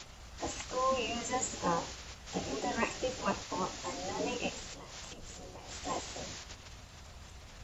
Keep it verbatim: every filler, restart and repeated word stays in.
School uses a an interactive whiteboard and learning exercise tips in next lesson.